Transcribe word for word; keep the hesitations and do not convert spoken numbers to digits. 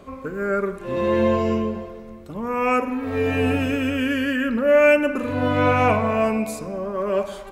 Per tu tarmen branza